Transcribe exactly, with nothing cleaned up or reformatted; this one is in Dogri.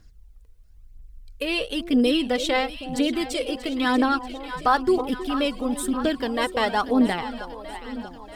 एह् इक नेही दशा ऐ जेह्‌दे च इक ञ्याणा बाद्धू इक्किमें गुणसूत्र कन्नै पैदा होंदा ऐ।